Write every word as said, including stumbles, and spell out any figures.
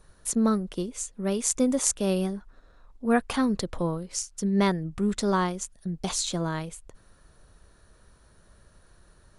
Monkeys raised in the scale were a counterpoise to men brutalized and bestialized.